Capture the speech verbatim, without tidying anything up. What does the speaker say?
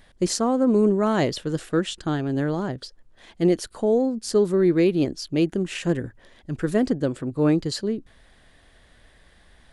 They saw the moon rise for the first time in their lives, and its cold, silvery radiance made them shudder and prevented them from going to sleep.